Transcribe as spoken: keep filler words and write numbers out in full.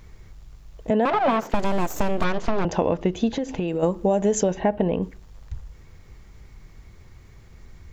Another male studied lesson dancing on top of the teacher's table while this was happening.